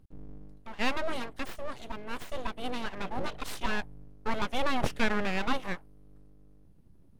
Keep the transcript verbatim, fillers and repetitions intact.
العالم ينقسم إلى الناس الذين يعملون الأشياء والذين يشكرون عليها.